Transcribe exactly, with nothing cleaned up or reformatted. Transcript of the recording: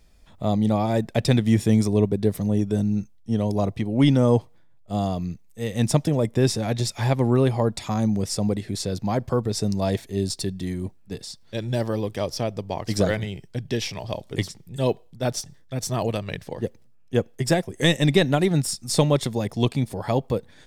Um, you know, I, I tend to view things a little bit differently than, you know, a lot of people we know. Um, and something like this, I just, I have a really hard time with somebody who says my purpose in life is to do this and never look outside the box exactly. for any additional help. It's, Ex- nope, that's, that's not what I'm made for. Yep. Yep, exactly. And, and again, not even so much of like looking for help, but